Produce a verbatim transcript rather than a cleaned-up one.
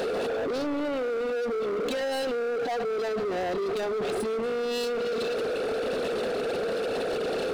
إنهم كانوا قبل ذلك محسنين